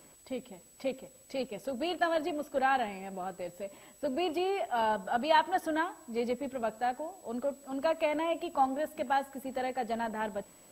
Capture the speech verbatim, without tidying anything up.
ठीक है, ठीक है, ठीक है। सुखबीर तंवर जी मुस्कुरा रहे हैं बहुत देर से। सुखबीर जी, अभी आपने सुना जेजेपी प्रवक्ता को, उनको उनका कहना है कि कांग्रेस के पास किसी तरह का जनाधार बच